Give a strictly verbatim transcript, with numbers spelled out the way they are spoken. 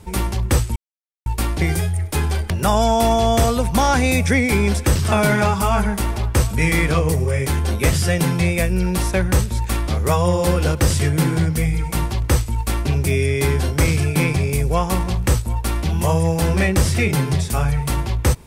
And all of my dreams are a heartbeat away. Yes, and the answers are all up to me. Give me one moment in time